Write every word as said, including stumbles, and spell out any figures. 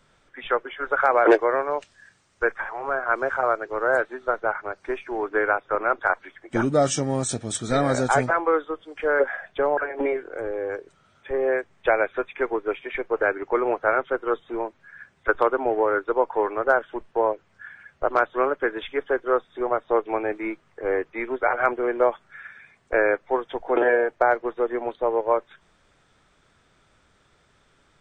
پیشاپیش روز خبرنگاران رو به تمام همه خبرنگارای عزیز و زحمتکش تو حوزه رسانه هم تبریک میگم. درود بر شما، سپاسگزارم ازتون. عرضم به حضورتون که جناب امیر طی جلساتی که گذاشته شد با دبیرکل محترم فدراسیون، ستاد مبارزه با کرونا در فوتبال و مسئولان پزشکی فدراسیون و سازمان لیگ، دیروز الحمدلله پروتکل برگزاری مسابقات